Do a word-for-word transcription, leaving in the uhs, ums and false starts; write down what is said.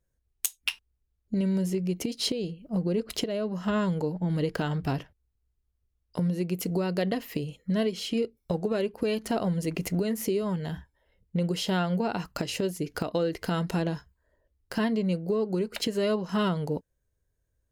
Ni muzigiti ki ogurikukirayo obuhango omuri Kampala? Omuzigiti gwa Gaddafi narishi ogu barikweta omuzigiti gw'ensi yoona nigushangwa aha kashozi ka Old Kampala kandi nigwo gurikukizayo obuhango.